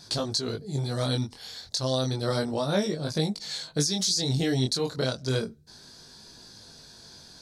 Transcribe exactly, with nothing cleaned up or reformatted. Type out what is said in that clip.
come to it in their own time, in their own way, I think. It's interesting hearing you talk about the